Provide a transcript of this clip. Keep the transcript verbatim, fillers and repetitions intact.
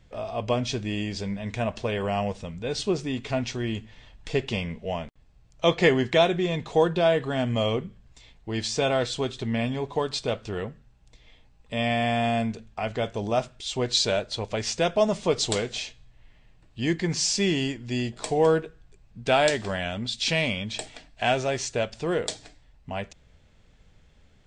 a bunch of these and, and kind of play around with them. This was the country picking one. Okay, we've got to be in chord diagram mode. We've set our switch to manual chord step through. And I've got the left switch set. So if I step on the foot switch, you can see the chord diagrams change as I step through. My